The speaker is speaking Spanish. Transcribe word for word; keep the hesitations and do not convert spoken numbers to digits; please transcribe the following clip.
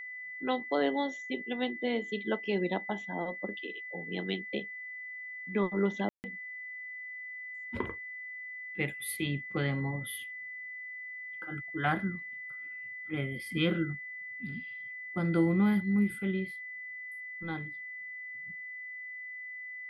No podemos simplemente decir lo que hubiera pasado porque obviamente no lo sabemos. pero sí podemos calcularlo, predecirlo. Cuando uno es muy feliz, una-